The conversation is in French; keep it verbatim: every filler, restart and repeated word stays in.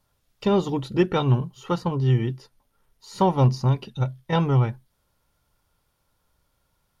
quinze route d'Épernon, soixante-dix-huit, cent vingt-cinq à Hermeray